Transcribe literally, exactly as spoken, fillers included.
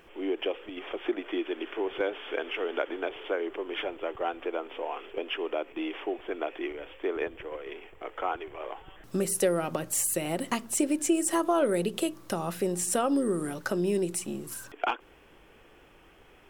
We would just be facilitating the process, ensuring that the necessary permissions are granted and so on, to ensure that the folks in that area still enjoy a carnival. Mister Roberts said activities have already kicked off in some rural communities.